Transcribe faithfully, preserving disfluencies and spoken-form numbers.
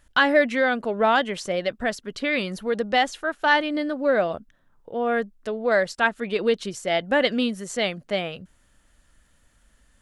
I heard your Uncle Roger say that Presbyterians were the best for fighting in the world. Or the worst, I forget which he said, but it means the same thing.